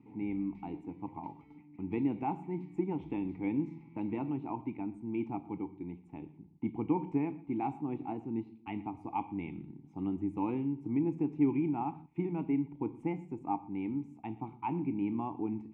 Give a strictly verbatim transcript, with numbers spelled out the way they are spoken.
nehmen, als ihr verbraucht. Und wenn ihr das nicht sicherstellen könnt, dann werden euch auch die ganzen Meta-Produkte nichts helfen. Die Produkte, die lassen euch also nicht einfach so abnehmen, sondern sie sollen, zumindest der Theorie nach, vielmehr den Prozess des Abnehmens einfach angenehmer und